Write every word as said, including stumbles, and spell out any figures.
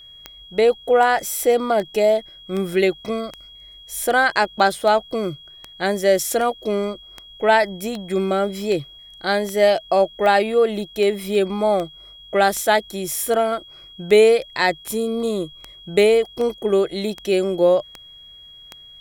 Bekula semakɛ nvleku sran akpasuakun anzɛ srankun kula di djuma vie anzɛ ɔkula yo like vie mɔ kula saki sran be atini be kunklo like ngɔ.